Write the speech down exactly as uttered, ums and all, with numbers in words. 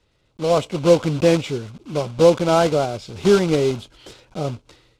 lost a broken denture, broken eyeglasses, hearing aids. Um,